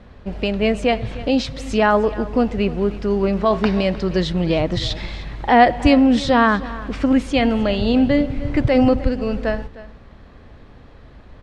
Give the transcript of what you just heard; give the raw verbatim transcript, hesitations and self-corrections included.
Independência, em especial o contributo, o envolvimento das mulheres. Uh, temos já o Feliciano Maimbe, que tem uma pergunta.